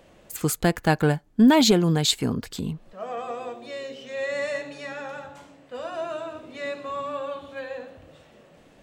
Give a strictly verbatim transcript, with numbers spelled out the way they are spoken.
Spektakl Na zielone świątki. Tobie ziemia, Tobie morze,